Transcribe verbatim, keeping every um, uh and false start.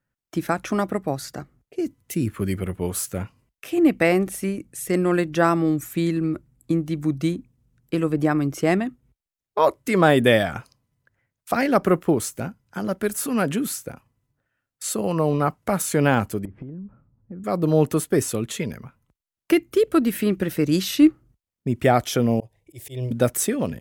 Ti faccio una proposta. Che tipo di proposta? Che ne pensi se noleggiamo un film in D V D e lo vediamo insieme? Ottima idea! Fai la proposta alla persona giusta. Sono un appassionato di film e vado molto spesso al cinema. Che tipo di film preferisci? Mi piacciono i film d'azione,